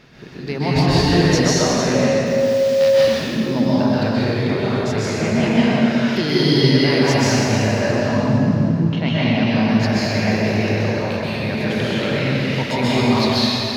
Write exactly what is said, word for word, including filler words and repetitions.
Det måste